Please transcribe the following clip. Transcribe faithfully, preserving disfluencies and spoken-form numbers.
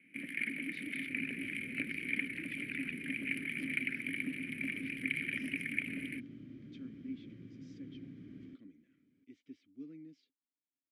Determination is essential for overcoming them. It's this willingness